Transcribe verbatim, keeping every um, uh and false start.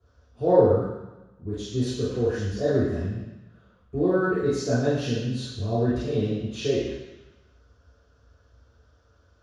Horror, which disproportions everything, blurred its dimensions while retaining its shape.